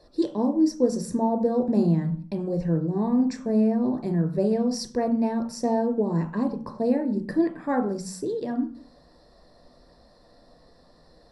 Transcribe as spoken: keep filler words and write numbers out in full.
He always was a small-built man, and with her long trail and her veil spreading out so, why, I declare you couldn't hardly see him.